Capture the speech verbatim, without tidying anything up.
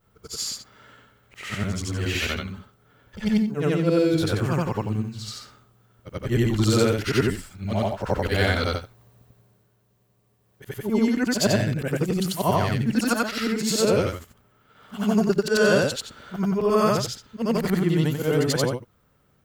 this translation. Those are problems. But people deserve truth, not propaganda. If you pretend everything's fine, you deserve to serve. I'm on the dirt, I'm blood, I'm not giving me very well.